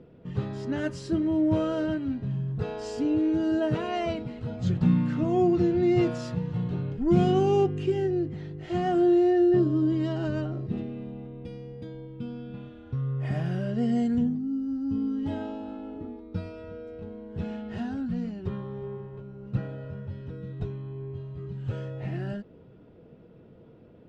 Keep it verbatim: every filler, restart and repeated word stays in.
It's not someone seen the light. It's cold and it's broken. Hallelujah. Hallelujah. Hallelujah. Hallelujah.